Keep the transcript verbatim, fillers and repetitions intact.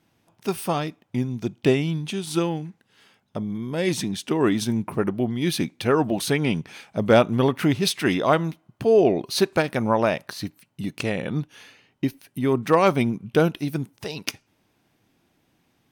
The fight in the danger zone. Amazing stories, incredible music, terrible singing about military history. I'm Paul. Sit back and relax if you can. If you're driving, don't even think.